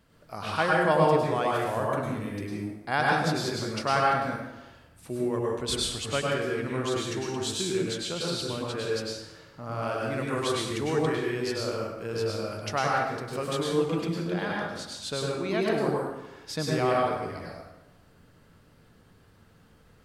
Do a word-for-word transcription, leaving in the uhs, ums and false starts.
a higher quality of life for our community. Athens is an attractant for prospective University of Georgia students just as much as uh, the University of Georgia is a, is a attractant to folks who are looking to move to Athens. So we have to work symbiotically.